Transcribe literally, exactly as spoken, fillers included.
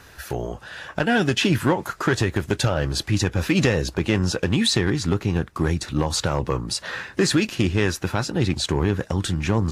four. And now the chief rock critic of the Times, Peter Perfides, begins a new series looking at great lost albums. This week he hears the fascinating story of Elton John's